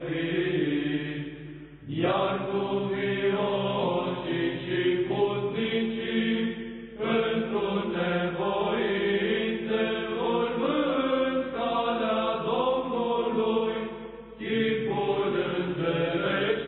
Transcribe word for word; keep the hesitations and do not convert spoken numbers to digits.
Iar cuvioșii și putnicii pentru nevoințe urmând calea Domnului, chipul înțelepțului